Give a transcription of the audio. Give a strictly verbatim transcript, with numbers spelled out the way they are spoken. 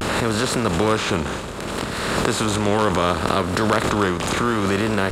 It was just in the bush, and this was more of a, a direct route through. They didn't actually